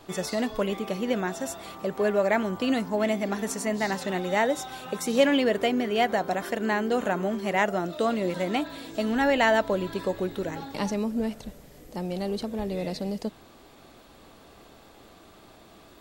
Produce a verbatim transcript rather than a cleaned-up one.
Organizaciones políticas y de masas, el pueblo agramontino y jóvenes de más de sesenta nacionalidades exigieron libertad inmediata para Fernando, Ramón, Gerardo, Antonio y René en una velada político-cultural. Hacemos nuestra también la lucha por la liberación de estos